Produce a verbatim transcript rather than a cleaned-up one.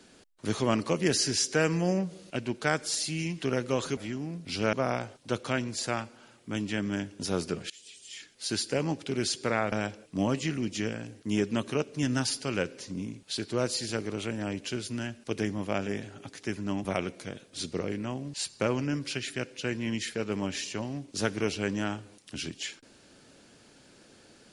Wychowankowie systemu edukacji, którego mówił, że chyba do końca będziemy zazdrościć. Systemu, który sprawia, młodzi ludzie, niejednokrotnie nastoletni, w sytuacji zagrożenia ojczyzny podejmowali aktywną walkę zbrojną z pełnym przeświadczeniem i świadomością zagrożenia życia.